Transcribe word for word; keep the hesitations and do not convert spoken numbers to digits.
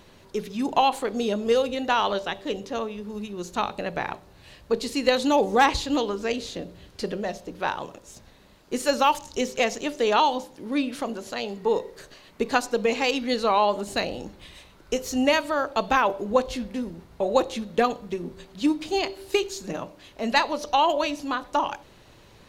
If you offered me a million dollars, I couldn't tell you who he was talking about. But you see, there's no rationalization to domestic violence. It's as, off, it's as if they all read from the same book because the behaviors are all the same. It's never about what you do or what you don't do. You can't fix them. And that was always my thought.